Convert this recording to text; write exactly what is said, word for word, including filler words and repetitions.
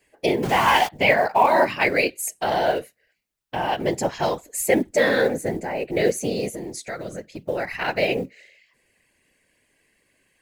in that there are high rates of uh, mental health symptoms and diagnoses and struggles that people are having.